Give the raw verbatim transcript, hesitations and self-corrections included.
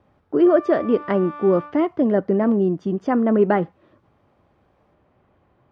Quỹ hỗ trợ điện ảnh của Pháp thành lập từ năm một nghìn chín trăm năm mươi bảy.